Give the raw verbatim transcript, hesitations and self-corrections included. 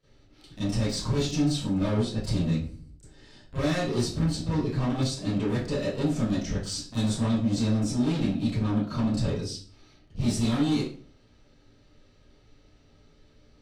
and takes questions from those attending. Brad is Principal Economist and Director at Infometrics and is one of New Zealand's leading economic commentators. He's the only